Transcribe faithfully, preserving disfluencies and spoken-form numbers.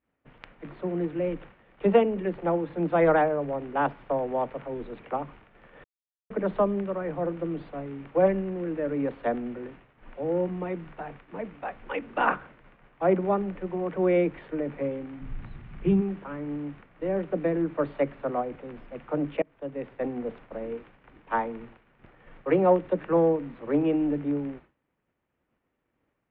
It's soon as late. Tis endless now since I or e'er one last saw Waterhouse's clock. Look at the thunder, I heard them sigh. When will they reassemble it? Oh, my back, my back, my back. I'd want to go to Aixley Pains. Ping pang, there's the bell for sexolitis. At Concepta they send the spray. Pang. Ring out the clothes, ring in the dew.